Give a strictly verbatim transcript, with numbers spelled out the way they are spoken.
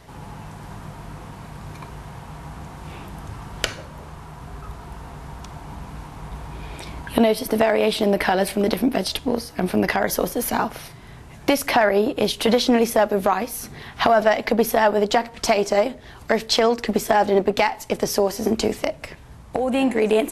You'll notice the variation in the colours from the different vegetables and from the curry sauce itself. This curry is traditionally served with rice, however it could be served with a jacket potato, or if chilled could be served in a baguette if the sauce isn't too thick. All the ingredients